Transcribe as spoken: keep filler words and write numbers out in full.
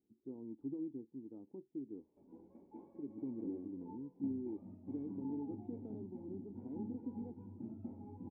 입성이 조정이 됐습니다. 코스필드 코스필드 무덤이라고 불리는 그 부자에서 건드는 걸 피했다는 부분은 좀 다행스럽게 생각